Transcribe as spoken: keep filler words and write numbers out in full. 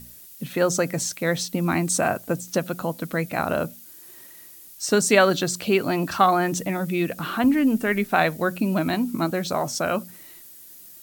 It feels like a scarcity mindset that's difficult to break out of. Sociologist Caitlin Collins interviewed one hundred thirty-five working women, mothers also,